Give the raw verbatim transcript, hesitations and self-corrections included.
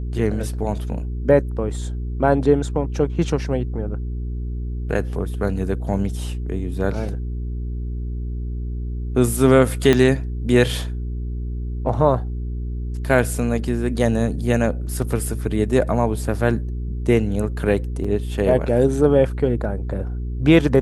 James Bond mu? Bad Boys. Ben James Bond çok hiç hoşuma gitmiyordu. Bad Boys bence de komik ve güzel. Aynen. Hızlı ve Öfkeli bir. Aha. Karşısındaki de gene gene sıfır sıfır yedi ama bu sefer Daniel Craig diye şey var. Ya Hızlı ve Öfkeli kanka. Bir de